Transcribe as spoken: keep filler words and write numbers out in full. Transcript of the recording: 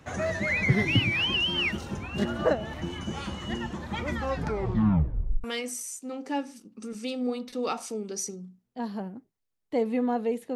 Mas nunca vi muito a fundo, assim. Aham. Teve uma vez que eu